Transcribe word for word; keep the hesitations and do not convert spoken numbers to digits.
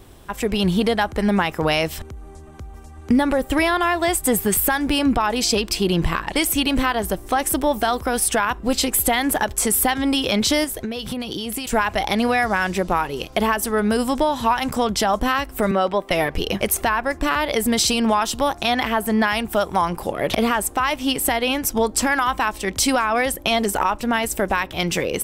after being heated up in the microwave. Number three on our list is the Sunbeam body-shaped heating pad. This heating pad has a flexible Velcro strap which extends up to seventy inches, making it easy to wrap it anywhere around your body. It has a removable hot and cold gel pack for mobile therapy. Its fabric pad is machine washable and it has a nine foot long cord. It has five heat settings, will turn off after two hours, and is optimized for back injuries.